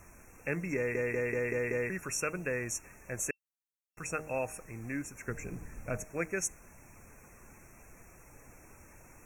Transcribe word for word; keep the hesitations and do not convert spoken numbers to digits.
N B A free for seven days and save percent off a new subscription. That's Blinkist.